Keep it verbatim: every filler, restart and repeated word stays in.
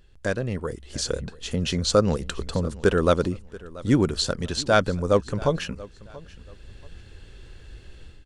At any rate, he said, changing suddenly to a tone of bitter levity, you would have sent me to stab him without compunction.